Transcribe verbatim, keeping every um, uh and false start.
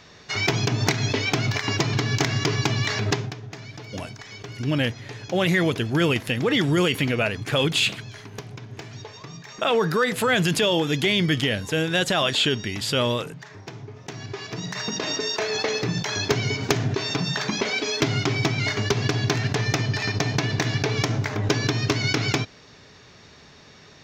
One. I want to I want to hear what they really think. What do you really think about him, Coach? Oh, we're great friends until the game begins, and that's how it should be. So.